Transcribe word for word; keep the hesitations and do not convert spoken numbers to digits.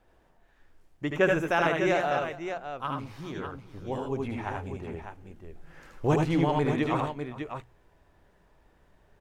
Because it's that idea of, I'm here. What would you have me do? What do you want me to do?